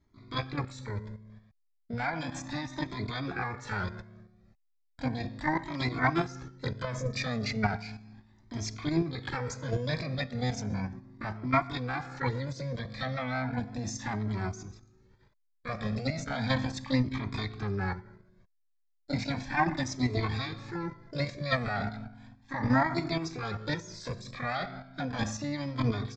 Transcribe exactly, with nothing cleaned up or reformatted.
That looks good. Now let's taste it again outside. To be totally honest, it doesn't change much. The screen becomes a little bit visible, but not enough for using the camera with these sunglasses. But at least I have a screen protector now. If you found this video helpful, leave me a like. For more videos like this, subscribe, and I see you in the next.